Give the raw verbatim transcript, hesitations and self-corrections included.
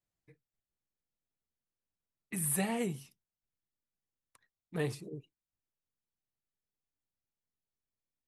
ازاي؟ ماشي قول.